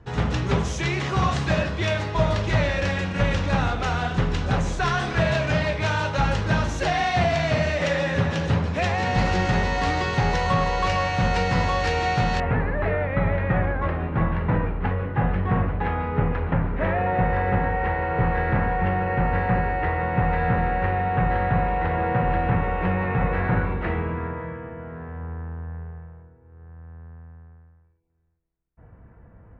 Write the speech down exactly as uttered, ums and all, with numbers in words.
Los hijos del tiempo quieren reclamar la sangre regada al placer.